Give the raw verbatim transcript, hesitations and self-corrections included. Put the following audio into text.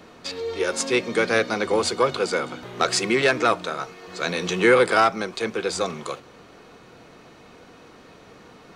Die Aztekengötter hätten eine große Goldreserve. Maximilian glaubt daran. Seine Ingenieure graben im Tempel des Sonnengottes.